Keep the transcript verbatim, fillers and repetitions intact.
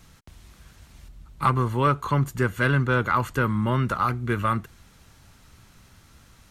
Aber woher kommt der Wellenberg auf der Mont Agbevand?